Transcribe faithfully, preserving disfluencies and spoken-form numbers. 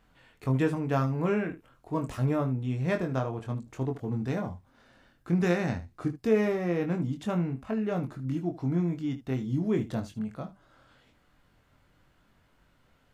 경제 성장을 그건 당연히 해야 된다라고 전, 저도 보는데요. 근데 그때는 이천팔 년 그 미국 금융위기 때 이후에 있지 않습니까?